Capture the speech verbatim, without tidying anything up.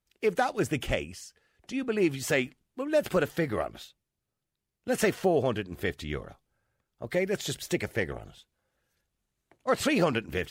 if that was the case, do you believe you say, well, let's put a figure on it. Let's say four hundred fifty euro. Okay, let's just stick a figure on it. Or three hundred fifty.